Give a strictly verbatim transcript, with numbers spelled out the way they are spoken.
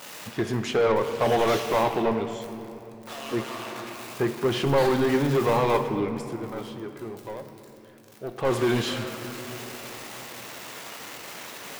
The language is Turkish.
kesin bir şeyler var. Tam olarak rahat olamıyorsun. Tek, tek başıma oyuna gelince daha rahat oluyorum. İstediğim her şeyi yapıyorum falan. O tarz benim işim.